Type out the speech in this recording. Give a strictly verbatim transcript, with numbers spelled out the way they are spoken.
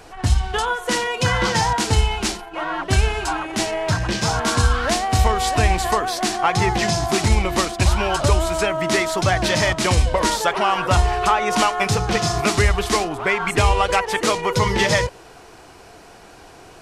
First things first, I give you the universe in small doses every day so that your head don't burst. I climb the highest mountain to pick the rarest rose. Baby doll, I got you covered from your head